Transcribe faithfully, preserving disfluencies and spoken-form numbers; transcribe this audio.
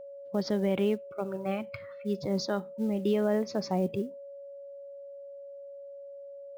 was a very prominent feature of medieval society.